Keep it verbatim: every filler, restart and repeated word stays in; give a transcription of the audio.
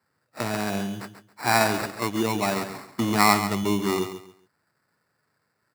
and has a real life beyond the movie.